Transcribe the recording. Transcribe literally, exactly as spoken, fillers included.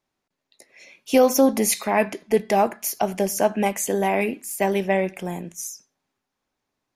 He also described the ducts of the submaxillary salivary glands.